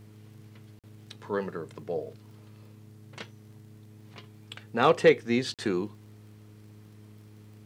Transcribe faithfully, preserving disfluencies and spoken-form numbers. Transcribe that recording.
perimeter of the bowl. Now take these two